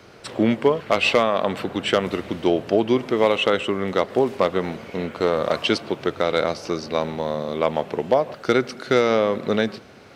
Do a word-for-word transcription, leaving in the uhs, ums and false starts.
Scumpă. Așa am făcut și anul trecut două poduri pe Valea Șaișului lângă Apolt. Mai avem încă acest pod pe care astăzi l-am, l-am aprobat. Cred că înainte